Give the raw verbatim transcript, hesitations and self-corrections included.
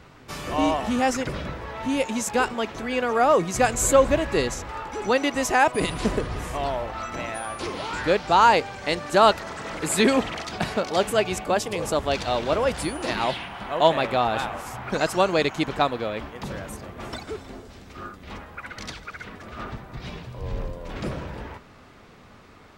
Oh. He, he hasn't. He he's gotten like three in a row. He's gotten so good at this. When did this happen? Oh man. Goodbye and duck. Zoo looks like he's questioning himself. Like, uh, what do I do now? Okay. Oh my gosh. Wow. That's one way to keep a combo going. Interesting.